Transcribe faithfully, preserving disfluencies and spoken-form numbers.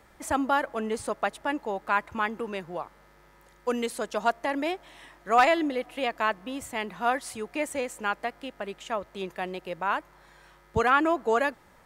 दिसंबर उन्नीस सौ पचपन को काठमांडू में हुआ। उन्नीस सौ चौहत्तर में रॉयल मिलिट्री अकादमी सेंडहर्स्ट यूके से स्नातक की परीक्षा उत्तीर्ण करने के बाद पुरानो गोरख